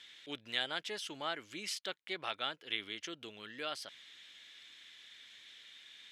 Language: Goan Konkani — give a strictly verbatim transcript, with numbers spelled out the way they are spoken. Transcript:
उद्यानाचे सुमार वीस टक्के भागांत रेंवेच्यो दोंगुल्ल्यो आसात.